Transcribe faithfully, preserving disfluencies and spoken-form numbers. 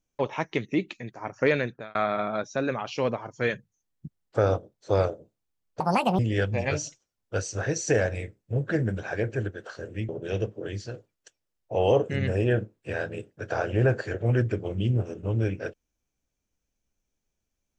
واتحكم فيك، انت حرفيا انت سلم على الشهداء حرفيا. ف ف طب والله جميل يا ابني، فاهم. بس بس بحس يعني ممكن من الحاجات اللي بتخليك رياضه كويسه حوار ان امم هي يعني بتعلي لك هرمون الدوبامين وهرمون